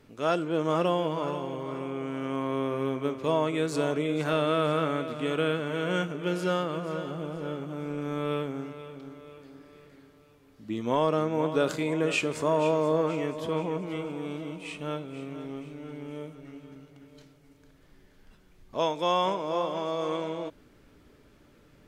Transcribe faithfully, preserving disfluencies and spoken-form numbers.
قلب مرا به پای ضریحت گره بزن، بیمارم و دخیل شفای تو میشم. آقا